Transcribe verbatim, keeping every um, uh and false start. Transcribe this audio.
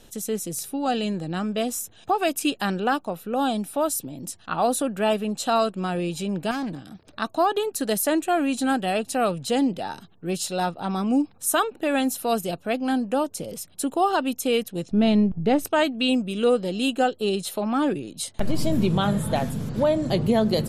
practices is fueling the numbers. Poverty and lack of law enforcement are also driving child marriage in Ghana. According to the Central Regional Director of Gender, Richlove Amamu, some parents force their pregnant daughters to cohabitate with men despite being below the legal age for marriage. Tradition demands that when a girl gets